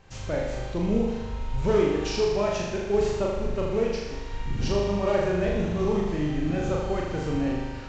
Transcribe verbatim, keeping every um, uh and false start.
спецій. Тому ви, якщо бачите ось таку табличку, в жодному разі не ігноруйте її, не заходьте за нею.